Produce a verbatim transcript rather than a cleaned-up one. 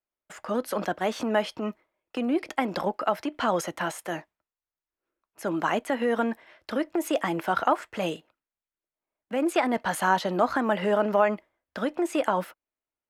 kurz unterbrechen möchten, genügt ein Druck auf die Pause-Taste. Zum Weiterhören drücken Sie einfach auf Play. Wenn Sie eine Passage noch einmal hören wollen, drücken Sie auf